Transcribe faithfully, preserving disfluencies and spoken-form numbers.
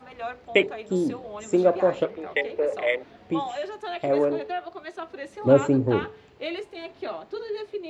melhor ponto aí do seu ônibus de viagem, tá ok, pessoal? Bom, eu já tô na cabeça corredora, vou começar por esse lado, tá? Eles têm aqui, ó, tudo definido.